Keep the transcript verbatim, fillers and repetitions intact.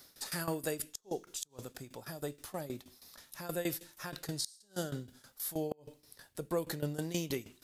how they've talked to other people, how they prayed, how they've had concern for the broken and the needy.